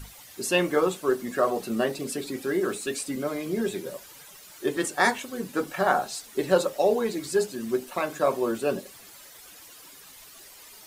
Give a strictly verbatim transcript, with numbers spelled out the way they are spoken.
The same goes for if you travel to nineteen sixty-three or sixty million years ago. If it's actually the past, it has always existed with time travelers in it.